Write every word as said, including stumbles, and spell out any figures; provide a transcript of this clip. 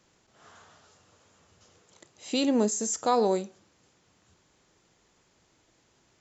фильмы с скалой